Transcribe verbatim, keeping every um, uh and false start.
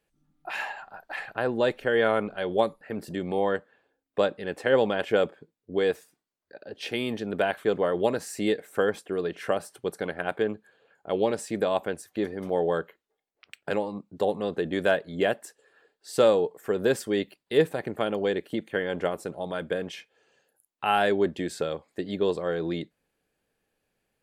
I like Kerryon. I want him to do more, but in a terrible matchup with a change in the backfield where I want to see it first to really trust what's going to happen. I want to see the offense give him more work. I don't don't know if they do that yet. So for this week, if I can find a way to keep Kerryon Johnson on my bench, I would do so. The Eagles are elite.